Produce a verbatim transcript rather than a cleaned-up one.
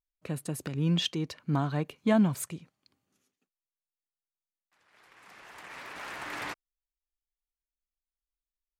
Orchesters Berlin steht Marek Janowski.